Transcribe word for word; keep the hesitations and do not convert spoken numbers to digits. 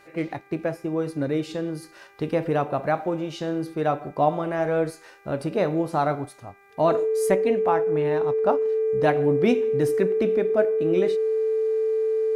Active passive voice, narrations, ठीक है, फिर आपका प्रेपोजिशंस, फिर आपको कॉमन एरर्स, ठीक है, वो सारा कुछ था। और सेकंड पार्ट में है आपका that would be descriptive paper English.